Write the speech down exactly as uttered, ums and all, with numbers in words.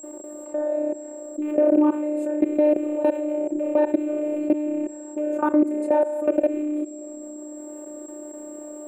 You don't want me to get the weapon, the weapon you're trying to test for the